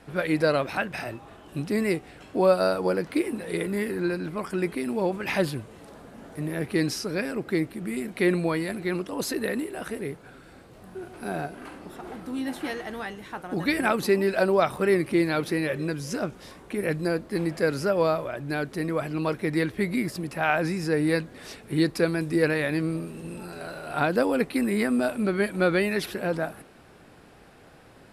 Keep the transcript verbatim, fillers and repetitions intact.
فائده راه بحال بحال فهمتيني. ولكن يعني الفرق اللي كاين وهو بالحجم، يعني كاين الصغير وكاين كبير، كاين موين، كاين متوسط يعني الى اخره. اه دوينا شويه على الانواع اللي حاضره. وكاين عاوتاني الانواع اخرين، كاين عاوتاني عندنا بزاف، كاين عندنا ثاني ترزوا، وعندنا ثاني واحد الماركه ديال فيكي سميتها عزيزه، هي هي الثمن ديالها يعني هذا، ولكن هي ما ما بايناش في هذا.